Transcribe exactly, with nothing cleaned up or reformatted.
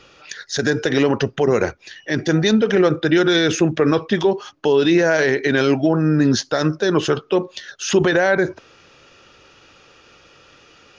setenta kilómetros por hora. Entendiendo que lo anterior es un pronóstico, podría eh, en algún instante, ¿no es cierto?, superar